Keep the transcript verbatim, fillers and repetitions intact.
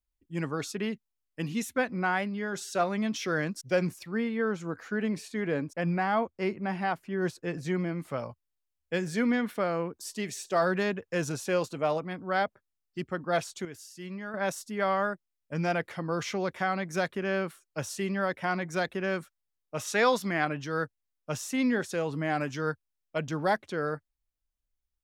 University. And he spent nine years selling insurance, then three years recruiting students, and now eight and a half years at ZoomInfo. At ZoomInfo, Steve started as a sales development rep. He progressed to a senior S D R, and then a commercial account executive, a senior account executive, a sales manager, a senior sales manager, a director,